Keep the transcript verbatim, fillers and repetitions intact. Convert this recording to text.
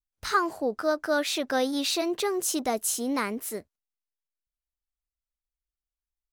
胖虎哥哥是个一身正气的奇男子。